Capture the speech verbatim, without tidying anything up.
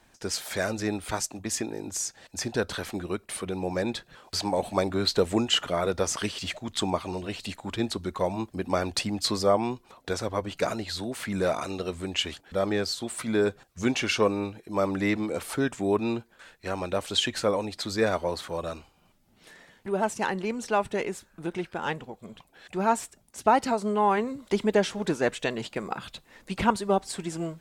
das Fernsehen fast ein bisschen ins, ins Hintertreffen gerückt für den Moment. Das ist auch mein größter Wunsch gerade, das richtig gut zu machen und richtig gut hinzubekommen mit meinem Team zusammen. Deshalb habe ich gar nicht so viele andere Wünsche. Da mir so viele Wünsche schon in meinem Leben erfüllt wurden, ja, man darf das Schicksal auch nicht zu sehr herausfordern. Du hast ja einen Lebenslauf, der ist wirklich beeindruckend. Du hast zweitausendneun dich mit der Schote selbstständig gemacht. Wie kam es überhaupt zu diesem